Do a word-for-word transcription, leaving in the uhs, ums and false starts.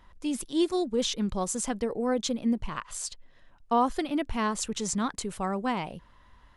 These evil wish impulses have their origin in the past, often in a past which is not too far away.